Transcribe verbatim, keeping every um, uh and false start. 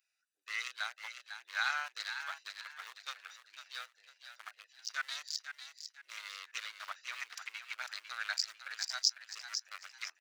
de la competitividad, de la innovación de los productos, de los servicios, de la toma de decisiones, eh, de la innovación en definitiva dentro de las empresas de nuestra región.